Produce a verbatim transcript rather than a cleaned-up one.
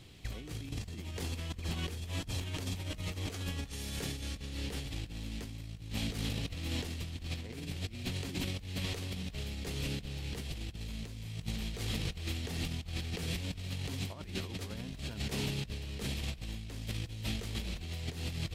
A B C. Audio Grand Central.